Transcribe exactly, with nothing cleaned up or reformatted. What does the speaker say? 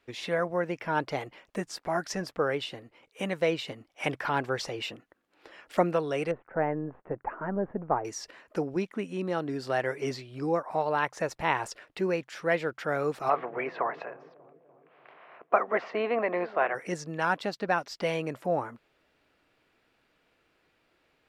Share worthy content that sparks inspiration, innovation, and conversation. From the latest trends to timeless advice, the weekly email newsletter is your all-access pass to a treasure trove of resources. But receiving the newsletter is not just about staying informed.